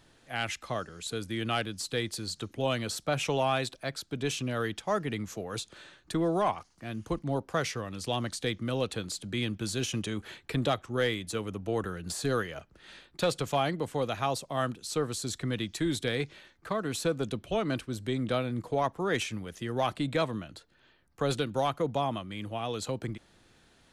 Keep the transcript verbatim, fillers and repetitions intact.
Ash Carter says the United States is deploying a specialized expeditionary targeting force to Iraq and put more pressure on Islamic State militants to be in position to conduct raids over the border in Syria. Testifying before the House Armed Services Committee Tuesday, Carter said the deployment was being done in cooperation with the Iraqi government. President Barack Obama, meanwhile, is hoping to